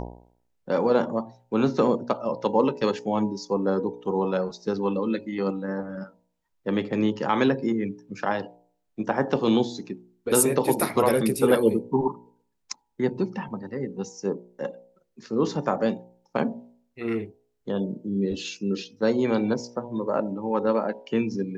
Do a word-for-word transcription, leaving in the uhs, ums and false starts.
آه، ولا والناس تق- طب اقول لك يا باشمهندس ولا يا دكتور ولا يا استاذ ولا اقول لك ايه ولا يا ميكانيكي، اعمل لك ايه؟ انت مش عارف، انت حتى في النص كده. بس هي لازم تاخد بتفتح دكتوراه مجالات عشان كتير تقول لك يا قوي. دكتور. هي بتفتح مجالات بس آه، فلوسها تعبانه، فاهم؟ امم. يعني مش مش زي ما الناس فاهمه بقى، اللي هو ده بقى الكنز اللي